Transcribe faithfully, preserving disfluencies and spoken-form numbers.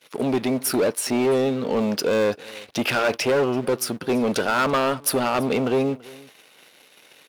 unbedingt zu erzählen und äh, die Charaktere rüberzubringen und Drama zu haben im Ring.